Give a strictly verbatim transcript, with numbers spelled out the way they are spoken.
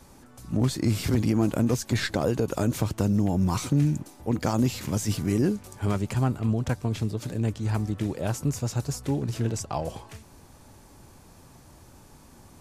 Muss ich, wenn jemand anders gestaltet, einfach dann nur machen und gar nicht, was ich will? Hör mal, wie kann man am Montagmorgen schon so viel Energie haben wie du? Erstens, was hattest du? Und ich will das auch.